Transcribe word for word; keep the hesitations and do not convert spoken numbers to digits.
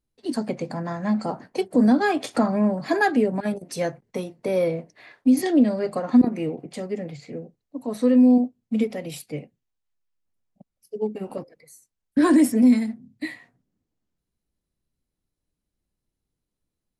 にかけてかな、なんか結構長い期間、花火を毎日やっていて、湖の上から花火を打ち上げるんですよ。だからそれも見れたりして、すごく良かったです。そうですね。